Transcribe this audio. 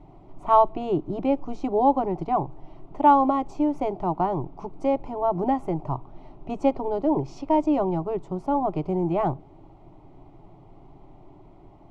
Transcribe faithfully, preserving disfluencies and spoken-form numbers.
사업비 이백구십오억 원을 들여 트라우마 치유센터관, 국제평화문화센터, 빛의 통로 등 시가지 영역을 조성하게 되는데요.